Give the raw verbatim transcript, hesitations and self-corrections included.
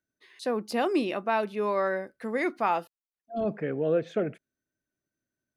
So tell me about your career path. Okay, well, it started